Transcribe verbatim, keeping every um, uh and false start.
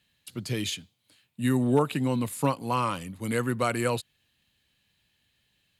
Transportation. You're working on the front line when everybody else